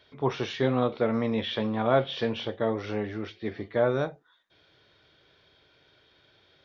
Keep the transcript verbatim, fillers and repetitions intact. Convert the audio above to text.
Imposició en el termini assenyalat sense causa justificada.